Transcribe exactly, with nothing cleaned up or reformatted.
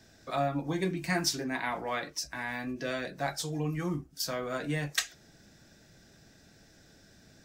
Um, we're going to be cancelling that outright, and uh, that's all on you. So uh, yeah.